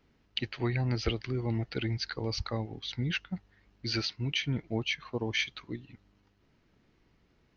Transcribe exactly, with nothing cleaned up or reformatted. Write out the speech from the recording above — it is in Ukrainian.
І твоя незрадлива материнська ласкава усмішка, і засмучені очі хороші твої.